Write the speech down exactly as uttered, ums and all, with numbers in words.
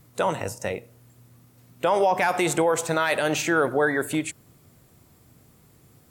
don't hesitate. Don't walk out these doors tonight unsure of where your future